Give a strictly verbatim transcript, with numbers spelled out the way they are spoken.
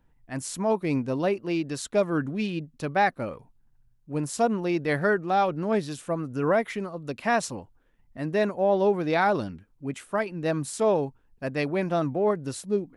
and smoking the lately discovered weed tobacco, when suddenly they heard loud noises from the direction of the castle, and then all over the island, which frightened them so that they went on board the sloop